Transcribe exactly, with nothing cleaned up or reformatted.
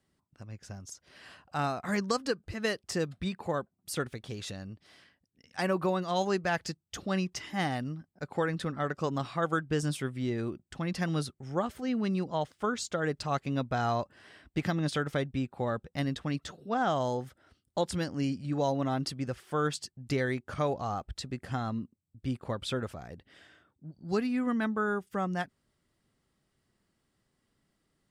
That makes sense. Uh, all right, I'd love to pivot to B Corp certification. I know going all the way back to twenty ten, according to an article in the Harvard Business Review, twenty ten was roughly when you all first started talking about becoming a certified B Corp. And in twenty twelve, ultimately, you all went on to be the first dairy co-op to become B Corp certified. What do you remember from that?